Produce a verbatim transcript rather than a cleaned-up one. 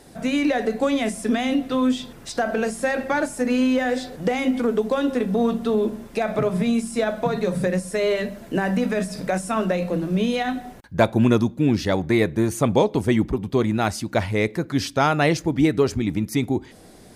Partilha de conhecimentos, estabelecer parcerias dentro do contributo que a província pode oferecer na diversificação da economia. Da comuna do Cunja, aldeia de Samboto, veio o produtor Inácio Carreca, que está na Expo Bié dois mil e vinte e cinco.